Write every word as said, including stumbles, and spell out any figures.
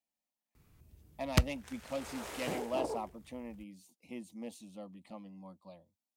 And I think because he's getting less opportunities, his misses are becoming more glaring.